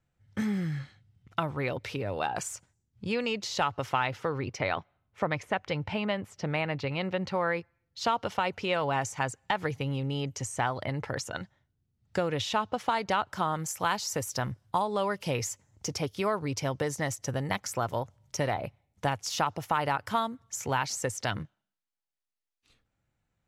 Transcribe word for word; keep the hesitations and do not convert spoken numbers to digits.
A real P O S. You need Shopify for retail. From accepting payments to managing inventory, Shopify P O S has everything you need to sell in person. Go to shopify.com slash system, all lowercase, to take your retail business to the next level today. That's shopify.com slash system.